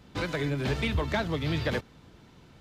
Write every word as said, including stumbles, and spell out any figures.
trenta canciones de Phil por Cashbox y música.